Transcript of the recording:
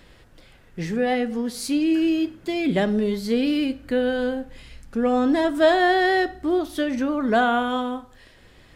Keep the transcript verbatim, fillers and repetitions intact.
Je vais vous citer la musique que l'on avait pour ce jour-là.